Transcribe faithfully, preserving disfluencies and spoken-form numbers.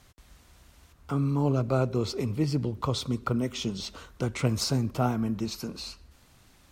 Amol about those invisible cosmic connections that transcend time and distance.